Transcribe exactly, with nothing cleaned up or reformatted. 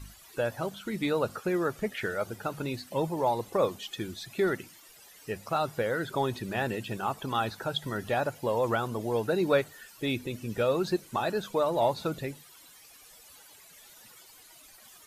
that helps reveal a clearer picture of the company's overall approach to security. If Cloudflare is going to manage and optimize customer data flow around the world anyway, the thinking goes it might as well also take